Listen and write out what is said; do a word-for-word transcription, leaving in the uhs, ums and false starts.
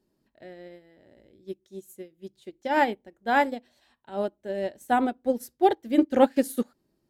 якісь відчуття і так далі. А от саме полспорт, він трохи сухий.